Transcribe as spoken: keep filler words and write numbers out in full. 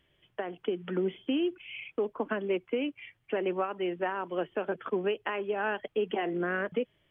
municipalité de Blue Sea. Au courant de l'été, vous allez voir des arbres se retrouver ailleurs également.